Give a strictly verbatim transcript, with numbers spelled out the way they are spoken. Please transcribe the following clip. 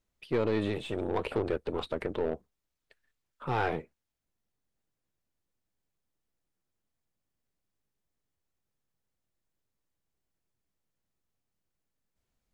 ピーアールエー エージェンシーも巻き込んでやってましたけど、はい。